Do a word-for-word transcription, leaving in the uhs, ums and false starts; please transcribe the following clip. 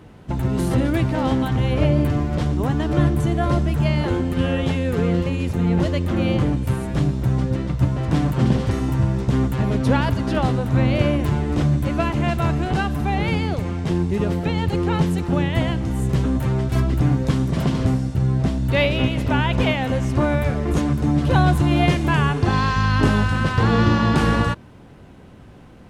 You still recall my name when the months it all began. You released me with a kiss. Never tried to draw the veil. If I have, I could have failed. You'd have feared the consequence. Dazed by careless words, closely in my mind.